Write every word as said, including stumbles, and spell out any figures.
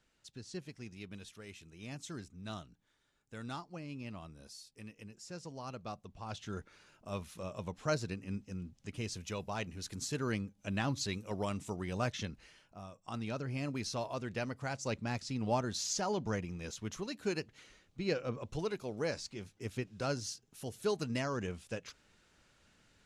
specifically the administration? The answer is none. They're not weighing in on this, and, and it says a lot about the posture of uh, of a president in, in the case of Joe Biden, who's considering announcing a run for re-election. Uh, on the other hand, we saw other Democrats like Maxine Waters celebrating this, which really could be a, a political risk if, if it does fulfill the narrative that